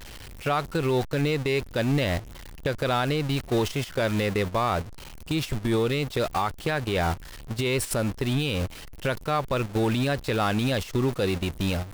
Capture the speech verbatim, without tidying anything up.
Truck रोकने दे कन्नै टकराने दी कोशिश करने दे बाद किश ब्यौरें च आखेआ गेआ जे संतरियें ट्रक्का पर गोलियां चलानियां शुरू करी दित्तियां।